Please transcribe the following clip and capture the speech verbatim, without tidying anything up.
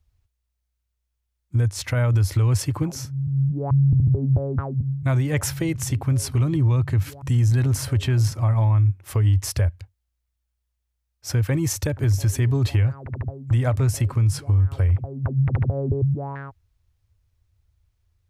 Let's try out this lower sequence. Now the X fade sequence will only work if these little switches are on for each step. So if any step is disabled here, the upper sequence will play.